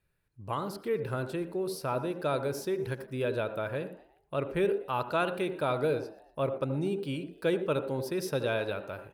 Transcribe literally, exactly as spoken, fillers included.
बाँस के ढांचे को सादे कागज़ से ढक दिया जाता है और फिर आकार के कागज़ और पन्नी की कई परतों से सजाया जाता है।